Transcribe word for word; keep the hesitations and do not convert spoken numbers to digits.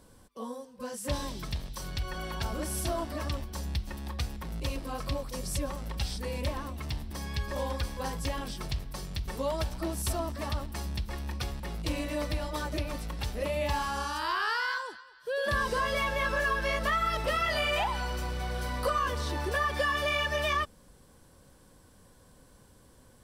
Он базарит о высоком и по кухне все шнырял. Он подержит водку соком и любил Мадрид, Реал. Наголи мне брови, наголи, кончик наголи мне.